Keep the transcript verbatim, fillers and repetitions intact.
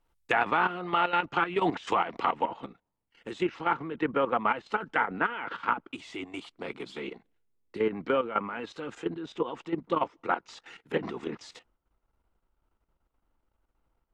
Da waren mal ein paar Jungs vor ein paar Wochen. Sie sprachen mit dem Bürgermeister, danach habe ich sie nicht mehr gesehen. Den Bürgermeister findest du auf dem Dorfplatz, wenn du willst.